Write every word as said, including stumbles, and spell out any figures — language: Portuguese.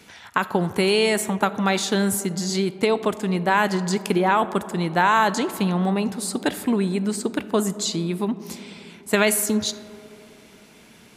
aconteçam, tá com mais chance de ter oportunidade, de criar oportunidade, enfim, é um momento super fluido, super positivo. Você vai se sentir